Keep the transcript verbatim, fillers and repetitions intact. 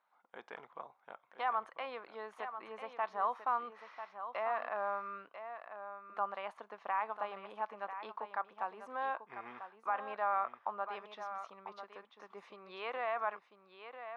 Uiteindelijk wel, ja. Ja, want wel, je, je, zegt, ja, want, je zegt daar zelf van, je zegt daar zelf eh, van um, eh, um, dan rijst er de vraag of dat je meegaat in dat ecocapitalisme, mm-hmm. waarmee dat, om dat eventjes misschien een beetje te, te definiëren, hè, waar,